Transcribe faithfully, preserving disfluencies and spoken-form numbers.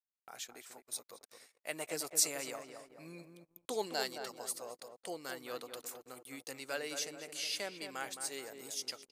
második fokozatot. Ennek ez a célja. Tonnányi tapasztalatot, tonnányi adatot fognak gyűjteni vele, és ennek semmi más célja nincs, csak